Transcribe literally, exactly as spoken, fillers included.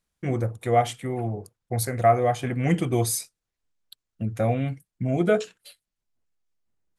Muda, porque eu acho que o concentrado, eu acho ele muito doce. Então, muda.